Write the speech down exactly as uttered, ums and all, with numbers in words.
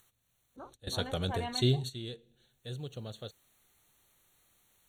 ¿no? Exactamente, ¿No sí, sí, es mucho más fácil.